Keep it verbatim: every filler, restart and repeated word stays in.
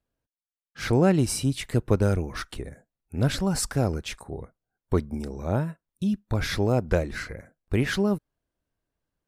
Шла лисичка по дорожке, нашла скалочку, подняла и пошла дальше. Пришла